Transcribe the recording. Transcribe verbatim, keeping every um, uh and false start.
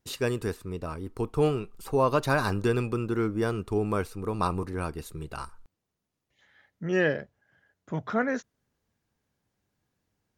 시간이 됐습니다. 이 보통 소화가 잘 안 되는 분들을 위한 도움 말씀으로 마무리를 하겠습니다. 예, 북한의